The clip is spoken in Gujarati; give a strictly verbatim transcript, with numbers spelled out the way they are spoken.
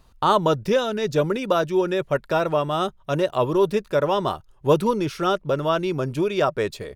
આ મધ્ય અને જમણી બાજુઓને ફટકારવામાં અને અવરોધિત કરવામાં વધુ નિષ્ણાત બનવાની મંજૂરી આપે છે.